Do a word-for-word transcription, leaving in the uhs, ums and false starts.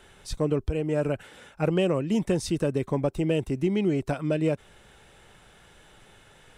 Secondo il premier armeno l'intensità dei combattimenti è diminuita, ma li ha